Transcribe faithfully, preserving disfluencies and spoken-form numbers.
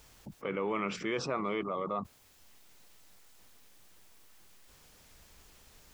Pero bueno, estoy deseando ir, la verdad.